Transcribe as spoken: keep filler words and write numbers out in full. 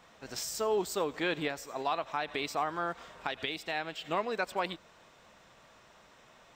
That is so, so good. He has a lot of high base armor, high base damage. Normally, that's why he